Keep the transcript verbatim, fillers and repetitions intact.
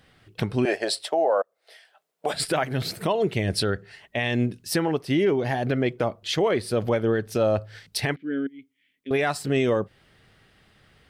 completed his tour, was diagnosed with colon cancer, and similar to you, had to make the choice of whether it's a temporary ileostomy or